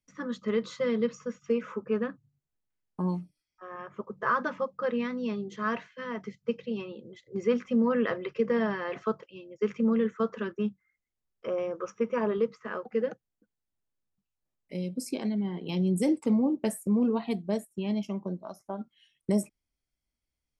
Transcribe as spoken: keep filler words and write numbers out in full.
لسه ما اشتريتش لبس الصيف وكده. اه. آه، فكنت قاعدة أفكر يعني يعني مش عارفة تفتكري يعني مش نزلتي مول قبل كده الفترة يعني نزلتي مول الفترة دي؟ آه، بصيتي على لبس أو كده؟ آه، بصي انا ما يعني نزلت مول، بس مول واحد بس، يعني عشان كنت اصلا نازله